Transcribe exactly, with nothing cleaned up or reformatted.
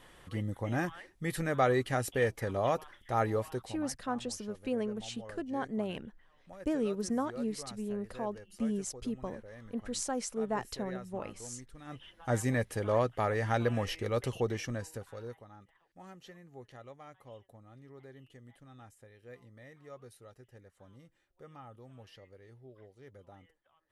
میکنه میتونه برای کسب اطلاعات دریافت کمک. She was conscious of a feeling which she could not name. Billy was not used to being called these people in precisely that tone of voice. از این اطلاعات برای حل مشکلات خودشون استفاده کنند. ما همچنین وکلا و کارکنانی رو داریم که میتونن از طریق ایمیل یا به صورت تلفنی به مردم مشاوره حقوقی بدن.